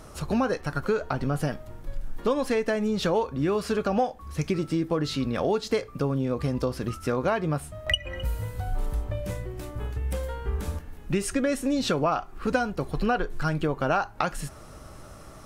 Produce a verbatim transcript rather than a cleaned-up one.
そこまで高くありません。どの生体認証を利用するかもセキュリティポリシーに応じて導入を検討する必要があります。リスクベース認証は普段と異なる環境からアクセス